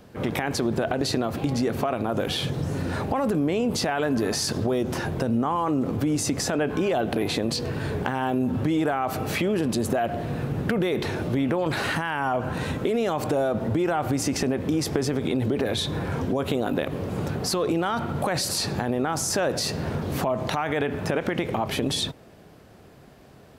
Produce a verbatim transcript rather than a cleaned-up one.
Cancer with the addition of E G F R and others. One of the main challenges with the non V six hundred E alterations and B R A F fusions is that to date we don't have any of the B R A F V six hundred E specific inhibitors working on them. So in our quest and in our search for targeted therapeutic options,